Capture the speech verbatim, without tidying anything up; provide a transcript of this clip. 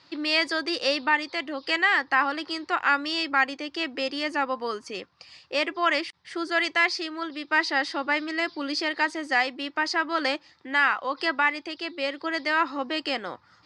মেয়ে যদি এই বাড়িতে ঢোকে না তাহলে কিন্তু আমি এই বাড়ি থেকে বেরিয়ে যাব বলছি। এরপরে সুচরিতা, শিমুল, বিপাশা সবাই মিলে পুলিশের কাছে যায়। বিপাশা বলে, না, ওকে বাড়ি থেকে বের করে দেওয়া হবে কেন?